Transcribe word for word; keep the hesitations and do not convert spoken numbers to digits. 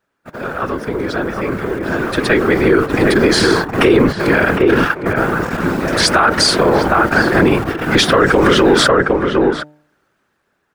I don't think there's anything uh, to take with you into this game. Uh, game uh, stats or uh, any historical results. Historical results.